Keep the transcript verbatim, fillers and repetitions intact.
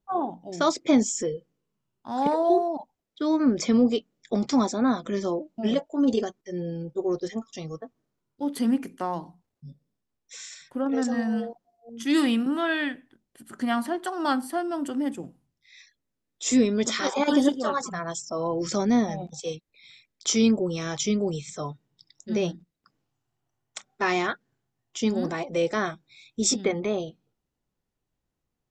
어, 어, 서스펜스. 그리고 어, 좀 제목이 엉뚱하잖아. 그래서 어, 블랙 코미디 같은 쪽으로도 생각 중이거든. 어, 재밌겠다. 그래서 그러면은 주요 인물 그냥 설정만 설명 좀 해줘. 주요 인물 어떤, 어떤 자세하게 식으로 할 설정하진 거야? 않았어. 우선은 어, 이제 주인공이야. 주인공이 있어. 근데 응, 나야. 주인공 응, 나, 내가 응, 이십 대인데